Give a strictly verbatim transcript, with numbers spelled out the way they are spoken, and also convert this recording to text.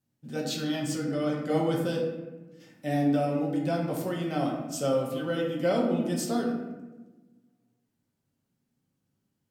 that's your answer. Go ahead, go with it, and uh, we'll be done before you know it. So if you're ready to go, we'll get started.